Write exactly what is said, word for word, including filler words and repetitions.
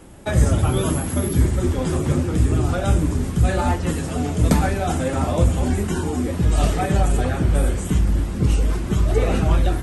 係啦，推住推左手腳推住，係啦，係啦，即係隻手，係啦，係啦，好，左邊嘅，係啦，係啊，對。